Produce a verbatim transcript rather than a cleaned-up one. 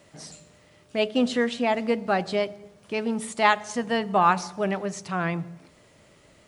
making sure she had a good budget, giving stats to the boss when it was time.